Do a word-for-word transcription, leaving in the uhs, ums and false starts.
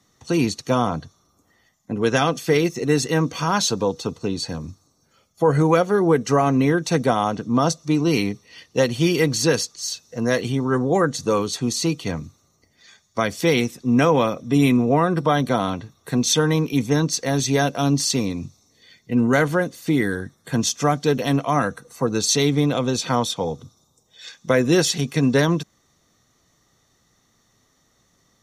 pleased God. And without faith it is impossible to please him. For whoever would draw near to God must believe that he exists and that he rewards those who seek him. By faith, Noah, being warned by God concerning events as yet unseen, in reverent fear constructed an ark for the saving of his household. By this he condemned